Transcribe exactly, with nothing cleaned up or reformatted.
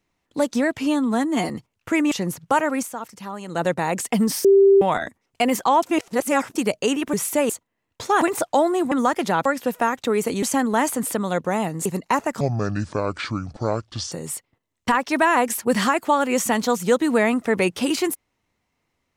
like European linen, premium buttery soft Italian leather bags, and so more. And it's all fifty to eighty percent. Plus, Quince only luggage op works with factories that you send less than similar brands, even ethical manufacturing practices. Pack your bags with high-quality essentials you'll be wearing for vacations